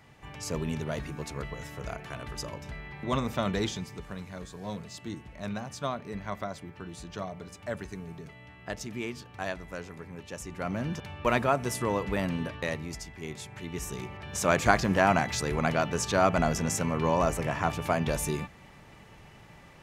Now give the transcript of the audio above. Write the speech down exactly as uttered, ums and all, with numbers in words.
So we need the right people to work with for that kind of result. One of the foundations of the printing house alone is speed, and that's not in how fast we produce a job, but it's everything we do. At T P H, I have the pleasure of working with Jesse Drummond. When I got this role at Wind, I had used T P H previously, so I tracked him down actually when I got this job and I was in a similar role. I was like, I have to find Jesse.